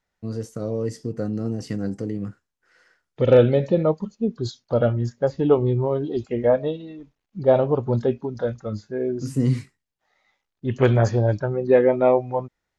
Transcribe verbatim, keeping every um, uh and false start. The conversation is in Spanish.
Hemos estado disputando Nacional Tolima. Pues realmente no, porque pues para mí es casi lo mismo el, el que gane, gana por punta y punta, entonces, Sí, y pues Nacional también ya ha ganado un montón,